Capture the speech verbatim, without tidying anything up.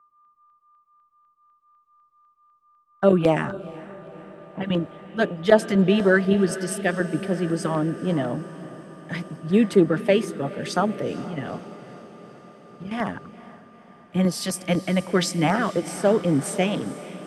Oh, yeah. I mean, look, Justin Bieber, he was discovered because he was on, you know, uh, YouTube or Facebook or something, you know? Yeah. And it's just and and of course now it's so insane.